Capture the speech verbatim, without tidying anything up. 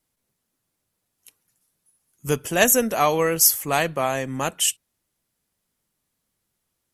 The pleasant hours fly by much